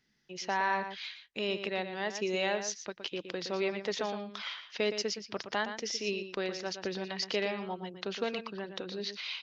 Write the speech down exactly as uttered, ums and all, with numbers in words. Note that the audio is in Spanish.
organizar, eh, crear nuevas ideas, porque pues obviamente son fechas importantes y pues las personas quieren momentos únicos, entonces